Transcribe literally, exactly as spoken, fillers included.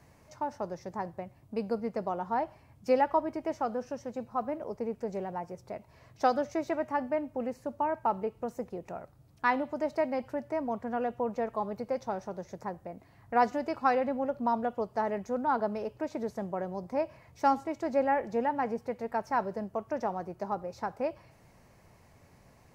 ছয় সদস্য থাকবেন। বিজ্ঞপ্তিতে বলা হয়, জেলা কমিটিতে সদস্য সচিব হবেন অতিরিক্ত জেলা ম্যাজিস্ট্রেট। সদস্য হিসেবে থাকবেন পুলিশ সুপার, পাবলিক প্রসিকিউটর। আইন উপদেষ্টার নেতৃত্বে মন্ত্রণালয় পর্যায়ের কমিটিতে ছয় সদস্য থাকবেন। রাজনৈতিক হয়রানিমূলক মামলা প্রত্যাহারের জন্য আগামী একত্রিশে ডিসেম্বরের মধ্যে সংশ্লিষ্ট জেলার জেলা ম্যাজিস্ট্রেটের কাছে আবেদনপত্র জমা দিতে হবে। সাথে